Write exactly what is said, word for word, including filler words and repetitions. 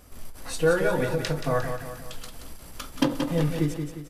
stereo, we hooked up our handpiece.